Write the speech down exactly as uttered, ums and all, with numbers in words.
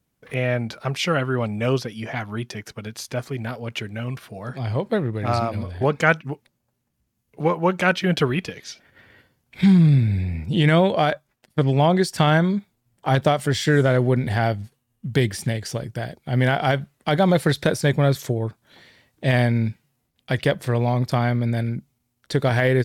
And I'm sure everyone knows that you have retics, but it's definitely not what you're known for. I hope everybody doesn't um, know that. What got what what got you into retics? Hmm. You know, I for the longest time, I thought for sure that I wouldn't have big snakes like that. I mean, I I, I got my first pet snake when I was four, and I kept for a long time, and then took a hiatus